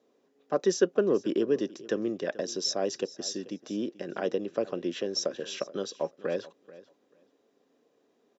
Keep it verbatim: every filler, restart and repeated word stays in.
Participants will be able to determine their exercise capacity and identify conditions such as shortness of breath